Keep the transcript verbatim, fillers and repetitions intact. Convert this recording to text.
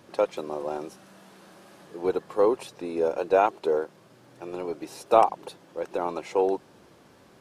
touching the lens, it would approach the uh, adapter, and then it would be stopped right there on the shoulder,